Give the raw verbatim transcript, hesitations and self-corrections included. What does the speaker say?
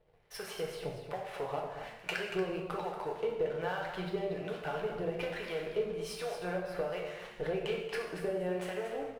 Association Amphora, Grégory Coranco et Bernard qui viennent nous parler de la quatrième édition de leur soirée Reggae to Zion. Salut à vous.